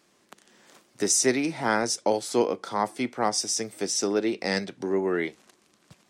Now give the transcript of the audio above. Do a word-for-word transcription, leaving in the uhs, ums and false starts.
The city has also a coffee processing facility and brewery.